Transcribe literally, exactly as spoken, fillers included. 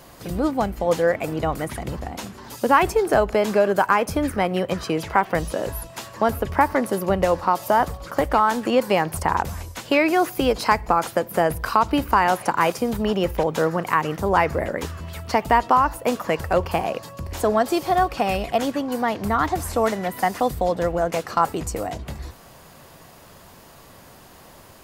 Remove one folder and you don't miss anything. With iTunes open, go to the iTunes menu and choose Preferences. Once the Preferences window pops up, click on the Advanced tab. Here you'll see a checkbox that says Copy Files to iTunes Media Folder when adding to library. Check that box and click OK. So once you've hit OK, anything you might not have stored in the central folder will get copied to it.